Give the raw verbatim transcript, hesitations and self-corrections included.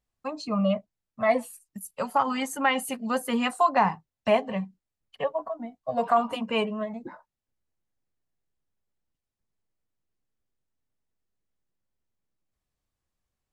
infantil, né? Mas eu falo isso, mas se você refogar pedra, eu vou comer. Colocar um temperinho ali.